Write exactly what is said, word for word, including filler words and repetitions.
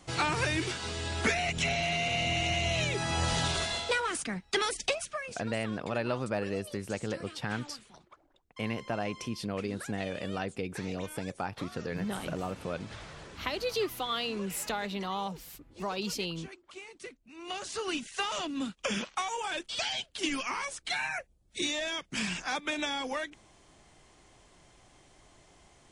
I'm Biggie! Now, Oscar, the most inspirational... And then what I love about it is there's like a little chant in it that I teach an audience now in live gigs, and we all sing it back to each other, and it's nice. A lot of fun. How did you find starting off writing? Gigantic muscly thumb. Oh, uh, thank you, Oscar. Yep, I've been uh, working.